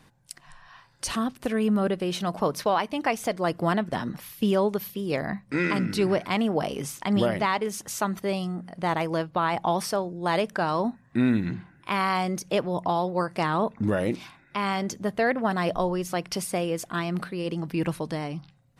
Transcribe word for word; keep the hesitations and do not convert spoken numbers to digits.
Top three motivational quotes. Well, I think I said like one of them, feel the fear mm. and do it anyways. I mean, right. that is something that I live by. Also, let it go mm. and it will all work out. Right. And the third one I always like to say is, I am creating a beautiful day.